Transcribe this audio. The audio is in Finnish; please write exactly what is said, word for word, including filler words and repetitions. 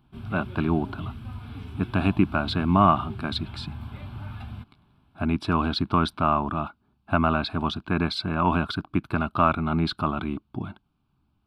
ajatteli Uutela, että heti pääsee maahan käsiksi. Hän itse ohjasi toista auraa, hämäläishevoset edessä ja ohjakset pitkänä kaarena niskalla riippuen.